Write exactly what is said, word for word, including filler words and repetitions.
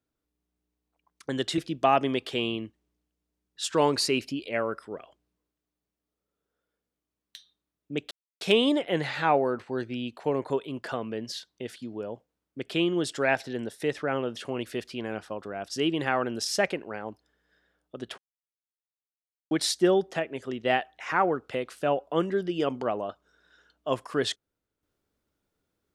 and the two fifty Bobby McCain, strong safety Eric Rowe. McCain and Howard were the quote-unquote incumbents, if you will. McCain was drafted in the fifth round of the twenty fifteen N F L Draft. Xavier Howard in the second round of the which still technically that Howard pick fell under the umbrella of Chris.